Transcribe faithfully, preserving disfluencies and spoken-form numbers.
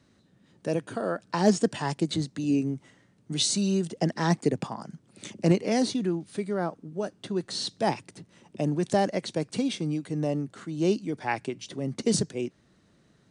that occur as the package is being received and acted upon. And it asks you to figure out what to expect. And with that expectation, you can then create your package to anticipate